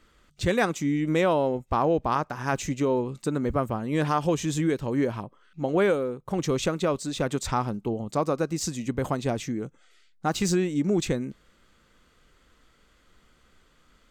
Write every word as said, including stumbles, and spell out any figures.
前两局没有把握把它打下去，就真的没办法，因为他后续是越投越好。蒙威尔控球相较之下就差很多，早早在第四局就被换下去了。那其实以目前